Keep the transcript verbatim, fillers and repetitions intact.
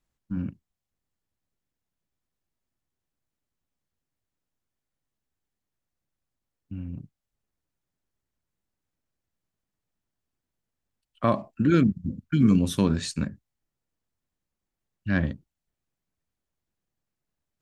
うん。うん。あ、ルーム、ルームもそうですね。はい。